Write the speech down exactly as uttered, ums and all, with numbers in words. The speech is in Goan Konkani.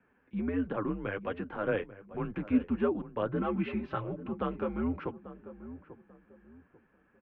ईमेल धाडून मेळपाचे थाराय म्हणटकीर तुज्या उत्पादना विशीं सांगूंक तूं तांकां मेळूंक शकता।